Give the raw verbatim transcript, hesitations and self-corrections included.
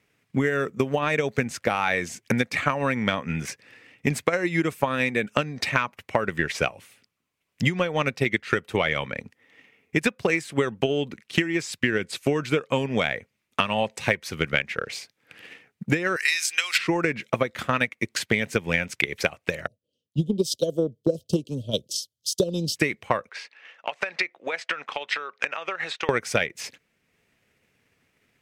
where the wide open skies and the towering mountains inspire you to find an untapped part of yourself. You might want to take a trip to Wyoming. It's a place where bold, curious spirits forge their own way on all types of adventures. There is no shortage of iconic, expansive landscapes out there. You can discover breathtaking hikes, stunning state parks, authentic Western culture, and other historic sites.